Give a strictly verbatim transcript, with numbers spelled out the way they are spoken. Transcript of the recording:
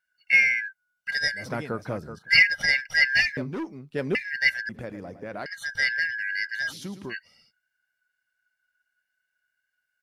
That's not Kirk Cousins. Cam Newton, Cam Newton, petty like that. I super.